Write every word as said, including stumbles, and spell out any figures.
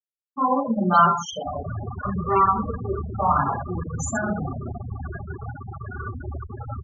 Hold in the mouth shell and brown with fire in the sun.